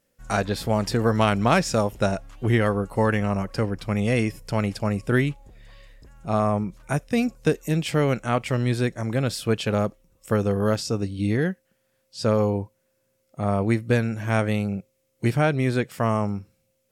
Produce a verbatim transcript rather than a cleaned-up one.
I just want to remind myself that we are recording on October twenty-eighth, twenty twenty-three. Um, I think the intro and outro music, I'm going to switch it up for the rest of the year. So uh, we've been having, we've had music from